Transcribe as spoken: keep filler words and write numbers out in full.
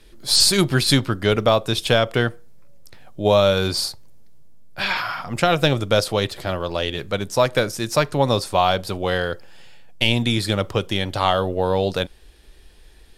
super, super good about this chapter was, I'm trying to think of the best way to kind of relate it, but it's like that. It's like the one of those vibes of where Andy's going to put the entire world and